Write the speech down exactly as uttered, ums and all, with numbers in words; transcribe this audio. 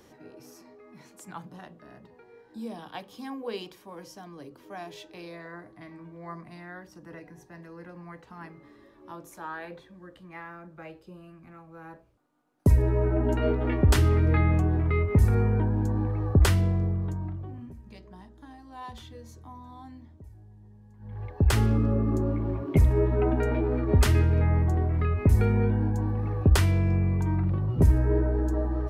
face. It's not that bad. Yeah, I can't wait for some like fresh air and warm air so that I can spend a little more time outside, working out, biking, and all that. Get my eyelashes on.